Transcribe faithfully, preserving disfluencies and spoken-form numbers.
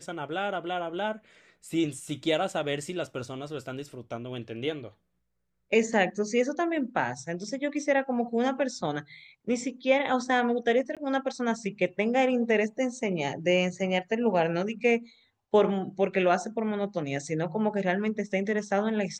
empiezan a hablar, hablar, hablar, sin siquiera saber si las personas lo están disfrutando o entendiendo. Exacto, sí, eso también pasa. Entonces yo quisiera como que una persona, ni siquiera, o sea, me gustaría estar con una persona así que tenga el interés de enseñar, de enseñarte el lugar, no de que por, porque lo hace por monotonía, sino como que realmente está interesado en la